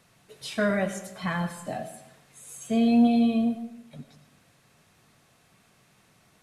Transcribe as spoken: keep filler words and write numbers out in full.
tourists passed us, singing and